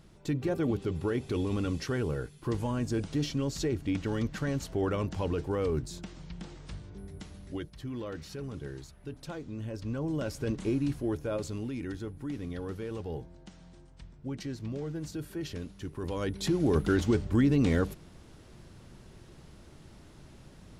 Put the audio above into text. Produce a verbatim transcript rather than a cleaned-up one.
together with the braked aluminum trailer, provides additional safety during transport on public roads. With two large cylinders, the Titan has no less than eighty-four thousand liters of breathing air available, which is more than sufficient to provide two workers with breathing air